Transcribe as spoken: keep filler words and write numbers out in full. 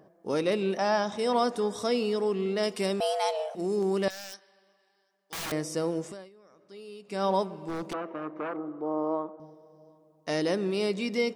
وللآخرة خير لك من الأولى ولسوف يعطيك ربك فترضى ألم يجدك